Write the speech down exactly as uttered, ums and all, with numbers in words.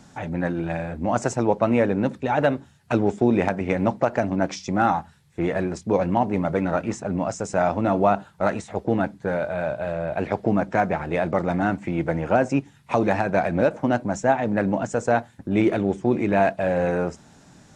أي من المؤسسة الوطنية للنفط لعدم الوصول لهذه النقطة. كان هناك اجتماع في الأسبوع الماضي ما بين رئيس المؤسسة هنا ورئيس حكومة الحكومة التابعة للبرلمان في بني غازي حول هذا الملف. هناك مساعي من المؤسسة للوصول إلى